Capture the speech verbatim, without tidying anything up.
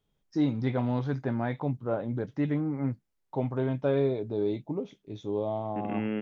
Sí, digamos el tema de comprar, invertir en, en compra y venta de, de vehículos, eso da, Mm,